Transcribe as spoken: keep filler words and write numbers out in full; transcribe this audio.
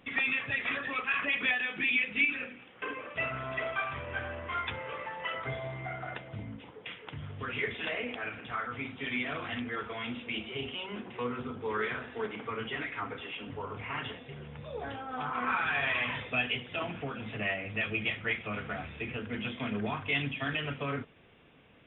Even if they flip up, they better be Adidas. We're here today at a photography studio, and we're going to be taking photos of Gloria for the photogenic competition for her pageant. Hi. But it's so important today that we get great photographs because we're just going to walk in, turn in the photo.